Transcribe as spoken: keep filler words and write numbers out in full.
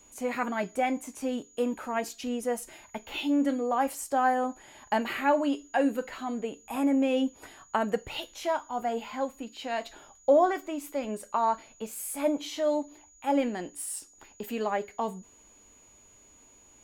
to have an identity in Christ Jesus, a kingdom lifestyle, um, how we overcome the enemy, um, the picture of a healthy church. All of these things are essential elements, if you like, of